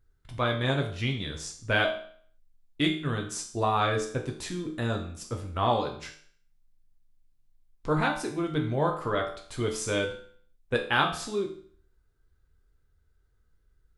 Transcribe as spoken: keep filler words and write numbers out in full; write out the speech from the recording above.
by a man of genius that ignorance lies at the two ends of knowledge. Perhaps it would have been more correct to have said that absolute